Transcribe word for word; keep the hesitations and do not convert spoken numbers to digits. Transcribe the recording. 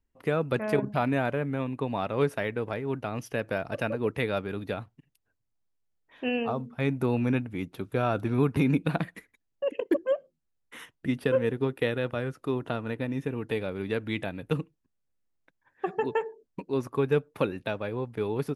क्या बच्चे हाँ। उठाने आ रहे हैं, मैं उनको मारा हूँ साइड हो भाई, वो डांस स्टेप है, अचानक उठेगा अभी, रुक जा। अब हम्म। भाई दो मिनट बीत चुके हैं, आदमी उठ ही नहीं रहा है। टीचर मेरे को कह रहा है भाई उसको उठा, मैंने कहा नहीं सर उठेगा अभी, रुक जा बीट आने तो। उ, उसको जब पलटा भाई वो बेहोश